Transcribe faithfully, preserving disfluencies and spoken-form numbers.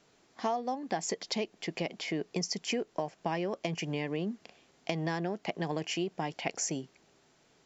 How long does it take to get to Institute of BioEngineering and Nanotechnology by taxi?